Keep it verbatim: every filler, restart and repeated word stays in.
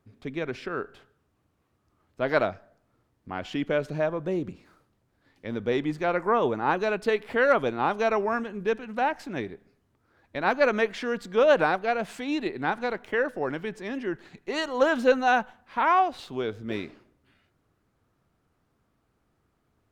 to get a shirt. So I gotta, my sheep has to have a baby. And the baby's got to grow, and I've got to take care of it, and I've got to worm it and dip it and vaccinate it. And I've got to make sure it's good, and I've got to feed it, and I've got to care for it. And if it's injured, it lives in the house with me.